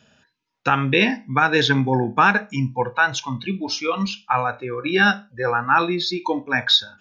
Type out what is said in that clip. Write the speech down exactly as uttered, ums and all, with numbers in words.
També va desenvolupar importants contribucions a la teoria de l'anàlisi complexa.